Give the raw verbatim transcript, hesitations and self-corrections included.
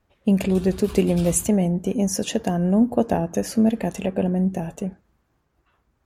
Include tutti gli investimenti in società non quotate su mercati regolamentati.